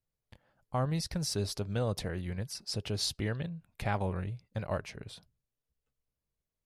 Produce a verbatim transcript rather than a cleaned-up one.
Armies consist of military units such as spearmen, cavalry, and archers.